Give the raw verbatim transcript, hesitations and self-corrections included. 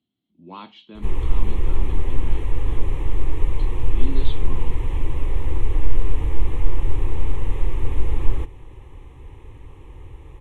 Watch them, comment on them, interact with them. In this world,